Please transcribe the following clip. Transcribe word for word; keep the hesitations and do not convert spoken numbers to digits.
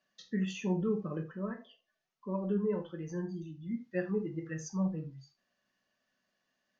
L'expulsion d'eau par le cloaque, coordonnée entre les individus, permet des déplacements réduits.